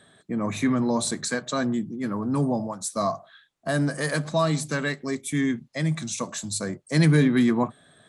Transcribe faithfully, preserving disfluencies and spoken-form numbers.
you know, human loss, et cetera. And, you, you know, no one wants that. And it applies directly to any construction site, anywhere where you work.